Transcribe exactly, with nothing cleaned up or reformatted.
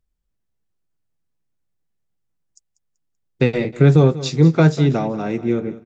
네, 그래서 지금까지 나온 아이디어를